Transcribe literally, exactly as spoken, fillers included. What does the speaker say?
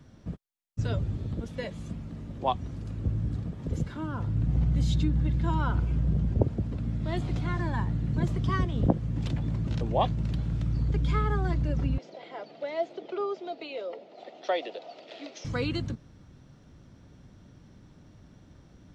So, what's this? What? This car. This stupid car. Where's the Cadillac? Where's the caddy? The what? The Cadillac that we used to have. Where's the Bluesmobile? I traded it. You traded the